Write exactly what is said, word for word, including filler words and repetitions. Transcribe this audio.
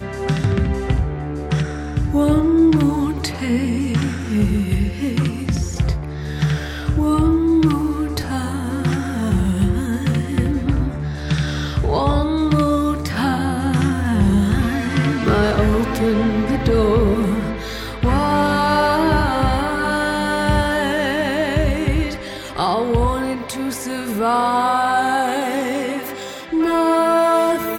One more taste, one more time, one more time. I open the door wide. I wanted to survive.